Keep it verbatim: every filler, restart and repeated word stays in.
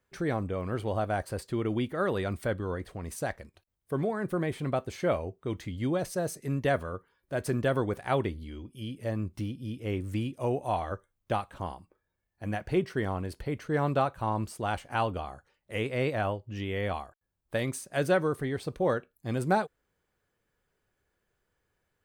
Patreon donors will have access to it a week early on February twenty-second. For more information about the show, go to U S S Endeavor, that's Endeavor without a U, E N D E A V O R, dot com. And that Patreon is patreon.com slash Algar, A A L G A R. Thanks, as ever, for your support, and as Matt